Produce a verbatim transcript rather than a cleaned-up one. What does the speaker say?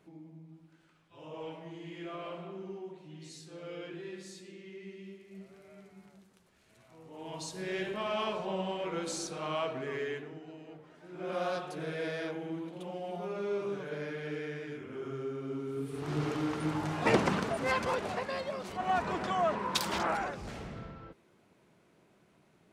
Admirons-nous qui se décide, en séparant le sable et l'eau, la terre où tomberait le feu.